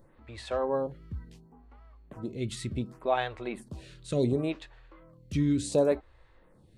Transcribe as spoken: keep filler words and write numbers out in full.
P server, the H C P client list. So you need to select